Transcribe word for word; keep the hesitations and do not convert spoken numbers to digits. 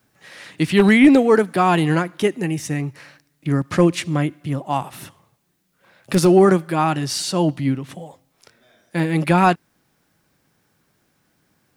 If you're reading the Word of God and you're not getting anything, your approach might be off. Because the Word of God is so beautiful. And God